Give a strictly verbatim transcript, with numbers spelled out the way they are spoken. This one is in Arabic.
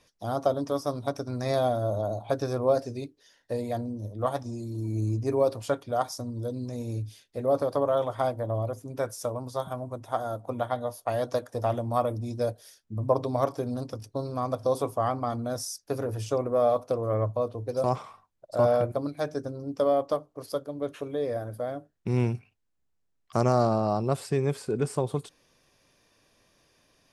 يعني انا اتعلمت مثلا حته ان هي حته الوقت دي، يعني الواحد يدير وقته بشكل احسن، لان الوقت يعتبر اغلى حاجه. لو عرفت ان انت تستخدمه صح ممكن تحقق كل حاجه في حياتك، تتعلم مهاره جديده. برضه مهاره ان انت تكون عندك تواصل فعال مع الناس تفرق في الشغل بقى اكتر والعلاقات وكده. صح صح. آه كمان حته ان انت بقى بتاخد كورسات جنب الكليه، يعني فاهم. امم انا عن نفسي نفسي لسه ما وصلتش